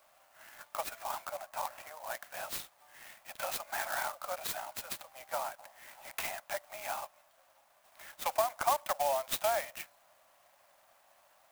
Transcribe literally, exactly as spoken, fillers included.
Because if I'm going to talk to you like this, it doesn't matter how good a sound system you got. You can't pick me up. So if I'm comfortable on stage,